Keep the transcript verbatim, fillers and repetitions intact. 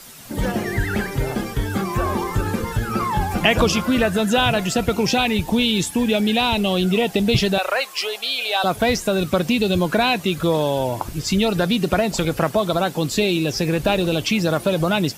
Eccoci qui la Zanzara, Giuseppe Cruciani qui in studio a Milano, in diretta invece da Reggio Emilia alla festa del Partito Democratico. Il signor David Parenzo che fra poco avrà con sé il segretario della C I S A Raffaele Bonanni.